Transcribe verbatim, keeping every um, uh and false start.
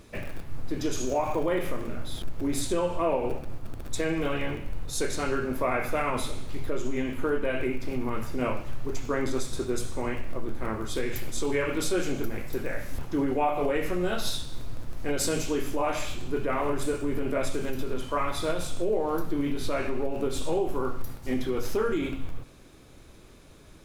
to just walk away from this. We still owe ten million six hundred five thousand dollars because we incurred that eighteen-month note, which brings us to this point of the conversation. So we have a decision to make today. Do we walk away from this and essentially flush the dollars that we've invested into this process, or do we decide to roll this over into a thirty